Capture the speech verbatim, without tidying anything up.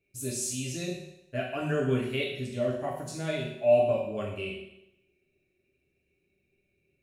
this season that under would hit his yards prop for tonight in all but one game.